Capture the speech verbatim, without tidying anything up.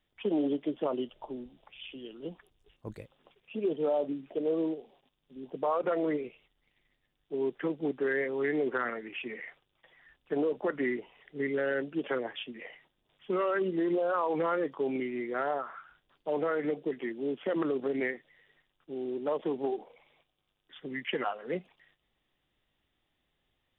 ဖြစ်နေတဲ့ကိစ္စလေးတစ်ခုရှိရလေဟုတ်ကဲ့ရှိတယ်ဆိုတာဒီကျွန်တော်တို့ဒီတဘာတငွေဟိုထုတ်ဖို့တွေဝင်းနေကြတာရှိတယ်ကျွန်တော်အကွက်တွေလေးလံပြစ်ထားတာရှိတယ်ဆိုတော့ဒီလေးလံအောင်ထားတဲ့ကုမ္ပဏီတွေကအောင်ထားတဲ့လုပ်ကွက်တွေကိုဆက်မလုပ်ဘဲနဲ့ဟိုနောက်ဆုတ်ဖို့ဆိုပြီးဖြစ်လာတယ်လေ